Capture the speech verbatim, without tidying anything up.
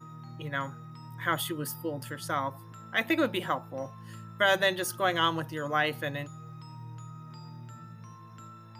you know, how she was fooled herself. I think it would be helpful rather than just going on with your life and, and